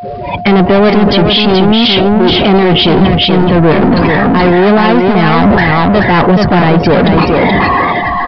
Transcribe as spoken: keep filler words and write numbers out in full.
an ability to change the energy in the room. I realize now that that was what I did.